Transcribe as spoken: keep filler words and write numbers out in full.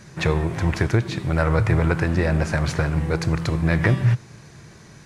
ትምህርት ቤቶች ምናልባት የበለጠ እንጂ ያነሰ አይመስለንም በትምህርቱ ነገር